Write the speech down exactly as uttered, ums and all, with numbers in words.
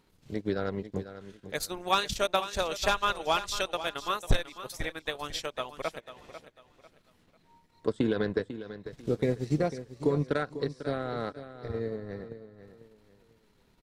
Liquidar a mismo. Es un one shot a un Shadow Shaman, one shot a Venomancer y posiblemente one shot a un Profeta. Posiblemente, posiblemente. Lo que necesitas contra esa... Eh,